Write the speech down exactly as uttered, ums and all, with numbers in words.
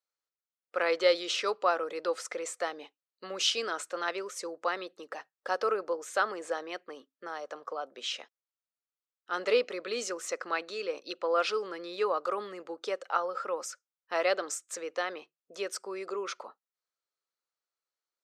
Пройдя еще пару рядов с крестами, мужчина остановился у памятника, который был самый заметный на этом кладбище. Андрей приблизился к могиле и положил на нее огромный букет алых роз, а рядом с цветами детскую игрушку.